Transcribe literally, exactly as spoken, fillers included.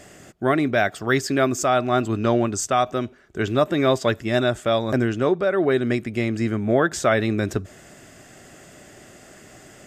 Running backs racing down the sidelines with no one to stop them. There's nothing else like the N F L, and there's no better way to make the games even more exciting than to